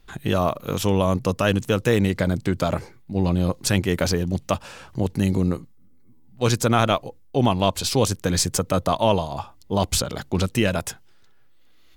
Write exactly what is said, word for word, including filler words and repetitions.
ja sulla on, tota, ei nyt vielä teini-ikäinen tytär, mulla on jo senkin ikäisiä, mutta, mutta niin kuin, voisit sä nähdä oman lapsen, suosittelisit sä tätä alaa lapselle, kun sä tiedät